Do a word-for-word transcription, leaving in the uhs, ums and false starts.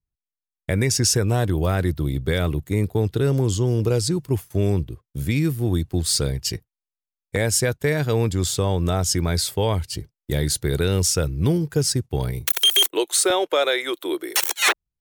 É nesse cenário árido e belo que encontramos um Brasil profundo, vivo e pulsante. Essa é a terra onde o sol nasce mais forte e a esperança nunca se põe. Locução para YouTube.